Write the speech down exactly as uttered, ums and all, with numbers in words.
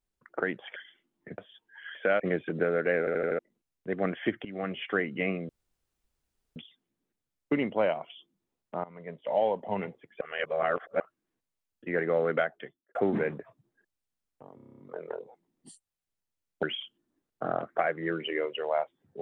great success. I think I said the other day, they've won fifty-one straight games, including playoffs, um, against all opponents except maybe our. You got to go all the way back to COVID, um, and the first uh, five years ago was their last